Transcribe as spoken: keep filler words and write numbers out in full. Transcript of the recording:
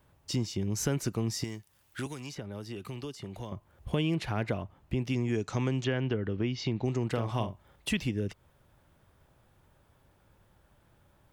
进行三次更新。如果你想了解更多情况，欢迎查找并订阅 Common Gender 的微信公众账号。具体的